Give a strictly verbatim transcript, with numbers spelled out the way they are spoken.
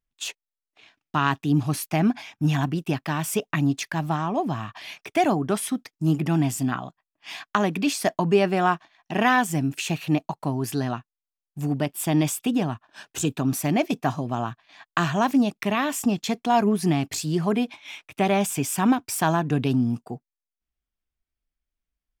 Pátým hostem měla být jakási Anička Válová, kterou dosud nikdo neznal. Ale když se objevila, rázem všechny okouzlila. Vůbec se nestyděla, přitom se nevytahovala a hlavně krásně četla různé příhody, které si sama psala do deníku.